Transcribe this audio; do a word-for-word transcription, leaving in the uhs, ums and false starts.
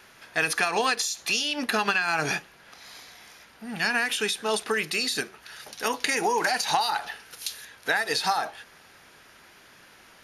And it's got all that steam coming out of it. Mm, that actually smells pretty decent. Okay, whoa, that's hot. That is hot.